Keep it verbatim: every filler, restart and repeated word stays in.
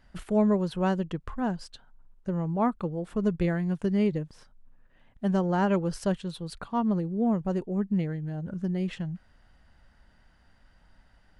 The former was rather depressed than remarkable for the bearing of the natives, and the latter was such as was commonly worn by the ordinary men of the nation.